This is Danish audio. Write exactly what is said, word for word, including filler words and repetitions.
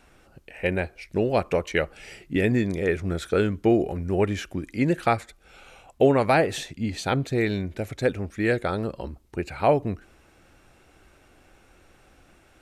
Hanna Snoradottir, i anledning af, at hun har skrevet en bog om nordisk gudindekraft. Og undervejs i samtalen, der fortalte hun flere gange om Britta Haugen.